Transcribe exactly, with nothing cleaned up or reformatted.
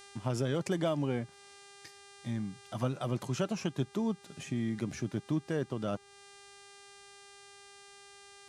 הזיות לגמרי. אבל, אבל תחושת השוטטות, שהיא גם שוטטות תודעת,